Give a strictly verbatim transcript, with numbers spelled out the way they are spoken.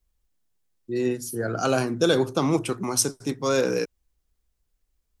Sí, sí, a la, a la gente le gusta mucho como ese tipo de, de